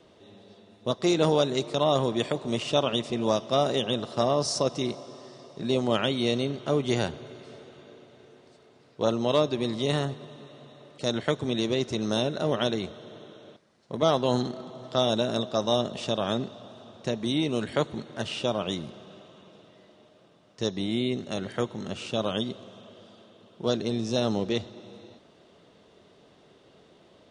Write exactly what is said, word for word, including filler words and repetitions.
وقيل هو الإكراه بحكم الشرع في الوقائع الخاصة لمعين أو جهة، والمراد بالجهة كالحكم لبيت المال أو عليه. وبعضهم قال القضاء شرعا تبيين الحكم الشرعي، تبيين الحكم الشرعي والإلزام به.